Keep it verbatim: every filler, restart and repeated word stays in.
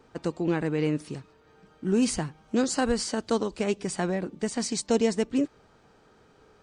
tratou cunha reverencia. Luísa, non sabes xa todo o que hai que saber desas historias de príncipes?